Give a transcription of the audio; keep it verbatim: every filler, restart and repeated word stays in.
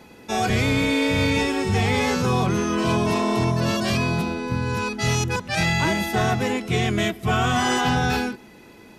Morir de dolor al saber que me falta